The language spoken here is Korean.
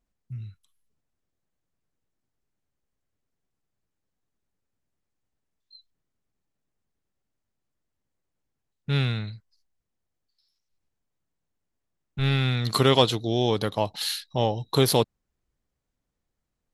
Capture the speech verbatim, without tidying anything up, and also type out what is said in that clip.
음, 음, 음, 그래가지고 내가, 어, 그래서